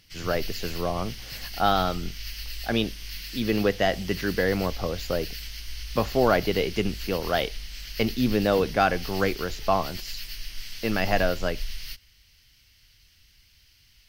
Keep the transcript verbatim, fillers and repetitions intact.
is right, this is wrong. Um, I mean, even with that, the Drew Barrymore post, like, before I did it, it didn't feel right. And even though it got a great response, in my head I was like,